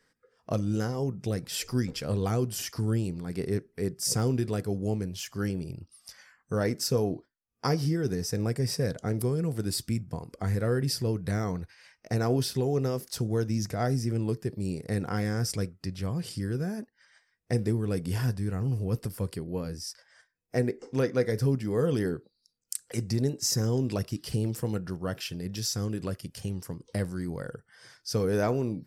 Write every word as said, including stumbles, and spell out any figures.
a loud like screech, a loud scream, like it it sounded like a woman screaming, right? So I hear this, and like I said, I'm going over the speed bump. I had already slowed down, and I was slow enough to where these guys even looked at me, and I asked, like, did y'all hear that? And they were like, yeah, dude, I don't know what the fuck it was. And like like I told you earlier, it didn't sound like it came from a direction. It just sounded like it came from everywhere. So that one